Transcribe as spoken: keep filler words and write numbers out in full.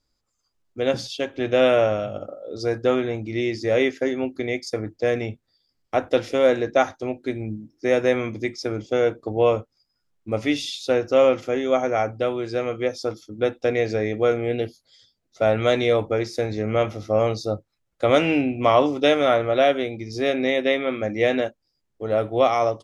بنفس الشكل ده، زي الدوري الإنجليزي أي فريق ممكن يكسب التاني. حتى الفرق اللي تحت ممكن تلاقيها دايما بتكسب الفرق الكبار. مفيش سيطرة لفريق واحد على الدوري زي ما بيحصل في بلاد تانية زي بايرن ميونخ في ألمانيا وباريس سان جيرمان في فرنسا. كمان معروف دايما على الملاعب الإنجليزية إن هي دايما مليانة، والأجواء على